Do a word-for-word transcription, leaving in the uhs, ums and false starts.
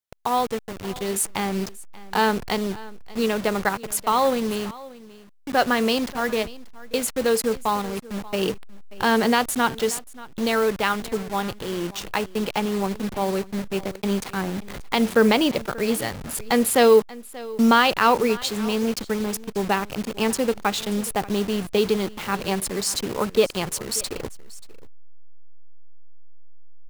all different ages and um, and you know demographics following me. But my main target is for those who have fallen away from the faith. Um, and that's not just narrowed down to one age. I think anyone can fall away from the faith at any time, and for many different reasons. And so my outreach is mainly to bring those people back and to answer the questions that maybe they didn't have answers to or get answers to.